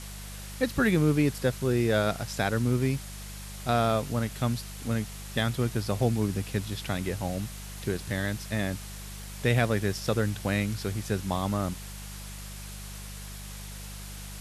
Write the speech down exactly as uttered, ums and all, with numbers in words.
it's a pretty good movie. It's definitely uh, a sadder movie uh, when it comes when it down to it, because the whole movie the kid's just trying to get home to his parents, and they have like this southern twang, so he says mama.